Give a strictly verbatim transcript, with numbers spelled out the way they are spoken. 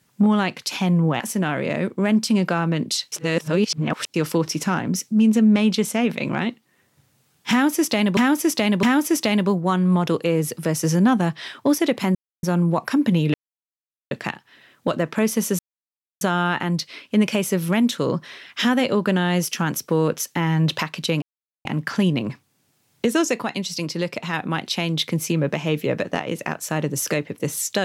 More like ten where scenario, renting a garment forty times means a major saving, right? How sustainable, how sustainable, how sustainable one model is versus another also depends on what company you look at, what their processes are, and in the case of rental, how they organise transports and packaging and cleaning. It's also quite interesting to look at how it might change consumer behaviour, but that is outside of the scope of this study.